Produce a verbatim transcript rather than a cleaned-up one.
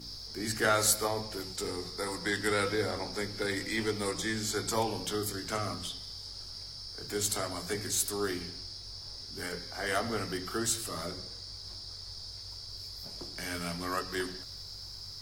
These guys thought that uh, that would be a good idea. I don't think they, even though Jesus had told them two or three times, at this time I think it's three, that, hey, I'm going to be crucified and I'm going to be